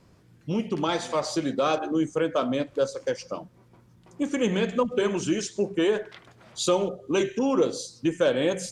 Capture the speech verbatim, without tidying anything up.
muito mais facilidade no enfrentamento dessa questão. Infelizmente, não temos isso porque são leituras diferentes